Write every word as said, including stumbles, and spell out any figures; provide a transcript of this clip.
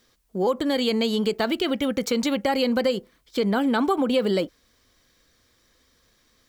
ஓட்டுநர் என்னை இங்கே தவிக்க விட்டுவிட்டு சென்று விட்டார் என்பதை என்னால் நம்ப முடியவில்லை.